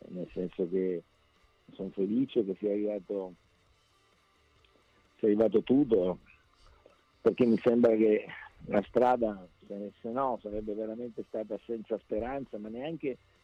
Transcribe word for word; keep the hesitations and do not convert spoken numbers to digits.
nel senso che sono felice che sia arrivato sia arrivato tutto, perché mi sembra che la strada, se no, sarebbe veramente stata senza speranza, ma neanche